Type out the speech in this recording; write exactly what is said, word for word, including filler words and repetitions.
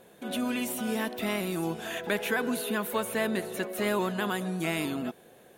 Julie see a train, but troubles you for seven, so tell no man.